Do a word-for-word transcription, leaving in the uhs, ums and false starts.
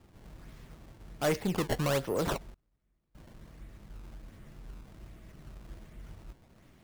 I think it's my voice.